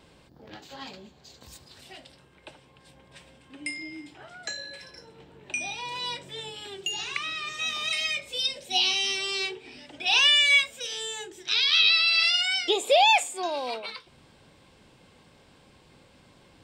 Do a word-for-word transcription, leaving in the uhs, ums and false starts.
Dai. Dancing, dancing, dancing. ¿Qué es eso?